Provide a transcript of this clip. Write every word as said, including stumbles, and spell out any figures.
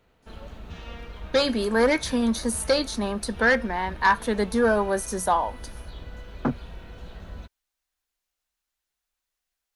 Baby later changed his stage name to Birdman after the duo was dissolved.